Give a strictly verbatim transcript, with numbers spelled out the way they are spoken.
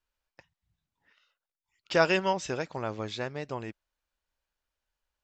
Carrément, c'est vrai qu'on la voit jamais dans les